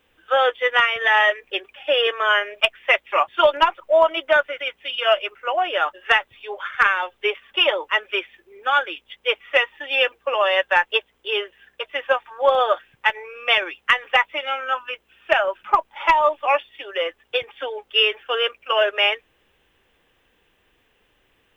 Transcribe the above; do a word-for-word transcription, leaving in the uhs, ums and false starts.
Virgin Islands, in Cayman, et cetera. So not only does it say to your employer that you have this skill and this knowledge, it says to the employer that it is it is of worth and merit, and that in and of itself propels our students into gainful employment.